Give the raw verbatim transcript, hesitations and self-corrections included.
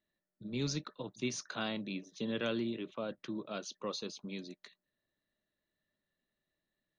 Music of this kind is generally referred to as process music.